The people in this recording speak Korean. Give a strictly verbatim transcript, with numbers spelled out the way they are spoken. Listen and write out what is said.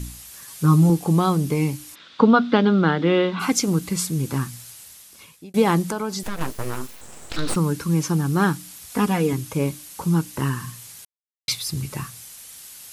너무 고마운데 고맙다는 말을 하지 못했습니다. 입이 안 떨어지더라고요. 방송을 통해서나마 딸아이한테 고맙다 싶습니다.